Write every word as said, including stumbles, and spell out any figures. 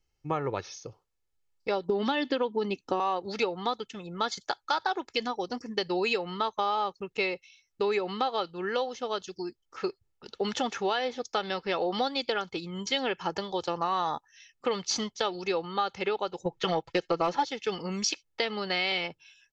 정말로 맛있어. 야, 너 말 들어보니까 우리 엄마도 좀 입맛이 따, 까다롭긴 하거든. 근데 너희 엄마가 그렇게 너희 엄마가 놀러 오셔가지고 그 엄청 좋아하셨다면 그냥 어머니들한테 인증을 받은 거잖아. 그럼 진짜 우리 엄마 데려가도 걱정 없겠다. 나 사실 좀 음식 때문에